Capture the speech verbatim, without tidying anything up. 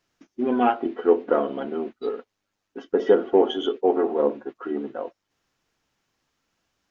Cinematic lockdown maneuver: the special forces overwhelm the criminals.